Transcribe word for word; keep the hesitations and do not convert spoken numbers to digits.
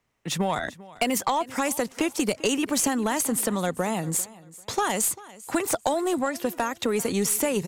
more. And is all priced at fifty to eighty percent less than similar brands. Plus, Quince only works with factories that use safe,